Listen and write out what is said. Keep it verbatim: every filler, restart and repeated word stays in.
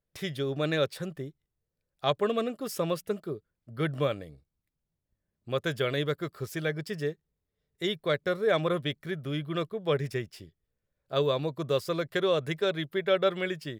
ଏଠି ଯୋଉମାନେ ଅଛନ୍ତି, ଆପଣମାନଙ୍କୁ ସମସ୍ତଙ୍କୁ ଗୁଡ୍ ମର୍ଣ୍ଣିଂ । ମତେ ଜଣେଇବାକୁ ଖୁସି ଲାଗୁଚି ଯେ ଏଇ କ୍ୱାର୍ଟରରେ ଆମର ବିକ୍ରି ଦୁଇଗୁଣକୁ ବଢ଼ିଯାଇଚି, ଆଉ ଆମକୁ ଦଶ ଲକ୍ଷ ରୁ ଅଧିକ ରିପିଟ୍ ଅର୍ଡର ମିଳିଚି ।